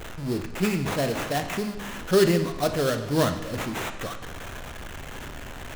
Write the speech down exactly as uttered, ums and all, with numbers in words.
with keen satisfaction, heard him utter a grunt as he struck.